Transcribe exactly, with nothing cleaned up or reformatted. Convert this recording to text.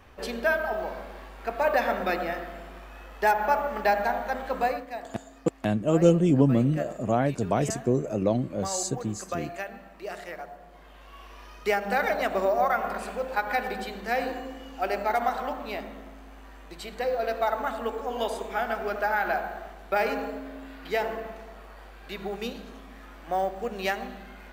Cintaan Allah kepada hambanya dapat mendatangkan kebaikan. An elderly woman rides a bicycle along a city street. Di akhirat. Di antaranya bahwa orang tersebut akan dicintai oleh para makhluknya, dicintai oleh para makhluk Allah Subhanahu wa taala, baik yang di bumi maupun yang